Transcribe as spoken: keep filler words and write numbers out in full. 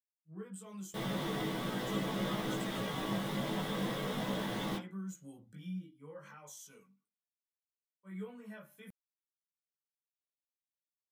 Ribs on the spine. Neighbors will be at your house soon. But you only have fifty